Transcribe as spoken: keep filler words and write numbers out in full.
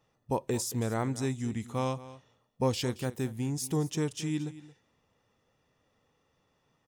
با اسم رمز یوریکا با شرکت وینستون چرچیل